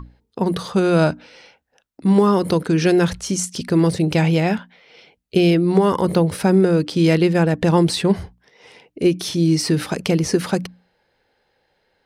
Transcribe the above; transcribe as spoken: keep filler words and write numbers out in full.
entre euh, moi en tant que jeune artiste qui commence une carrière et moi en tant que femme qui allait vers la péremption et qui, se fra- qui allait se fracasser